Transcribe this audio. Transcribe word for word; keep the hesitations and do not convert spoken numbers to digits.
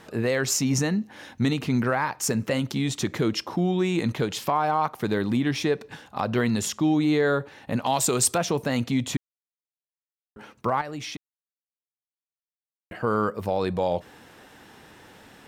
their season. Many congrats and thank yous to Coach Cooley and Coach Fyock for their leadership uh, during the school year. And also a special thank you to Briley, her volleyball.